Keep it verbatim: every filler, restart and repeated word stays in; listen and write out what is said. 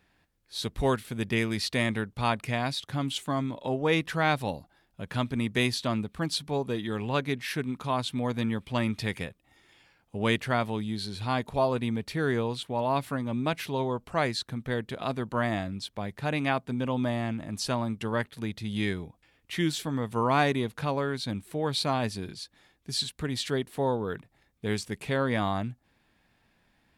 Support for the Daily Standard podcast comes from Away Travel, a company based on the principle that your luggage shouldn't cost more than your plane ticket. Away Travel uses high-quality materials while offering a much lower price compared to other brands by cutting out the middleman and selling directly to you. Choose from a variety of colors and four sizes. This is pretty straightforward. There's the carry-on,